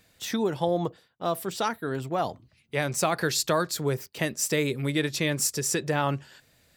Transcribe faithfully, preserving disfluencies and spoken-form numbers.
two at home uh, for soccer as well. Yeah, and soccer starts with Kent State, and we get a chance to sit down